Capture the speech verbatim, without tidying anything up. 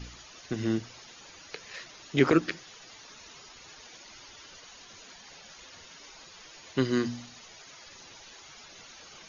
Ujú. Yo creo que... ujú.